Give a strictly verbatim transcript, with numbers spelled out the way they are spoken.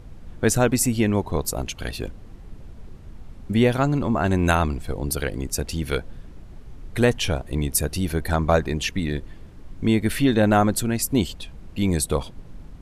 weshalb ich sie hier nur kurz anspreche. Wir rangen um einen Namen für unsere Initiative. Gletscherinitiative kam bald ins Spiel. Mir gefiel der Name zunächst nicht, ging es doch.